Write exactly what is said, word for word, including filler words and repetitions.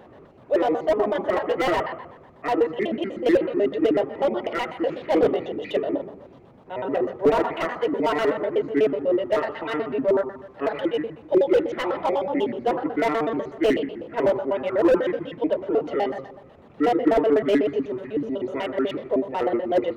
When almost several months after that, I was given the statement to make a public access television channel. I was broadcasting live from his neighborhood at that time. We were actually holding town hall meetings up and down in the state of California, urging people to protest the government Davis's refusal to sign racial profiling legislation.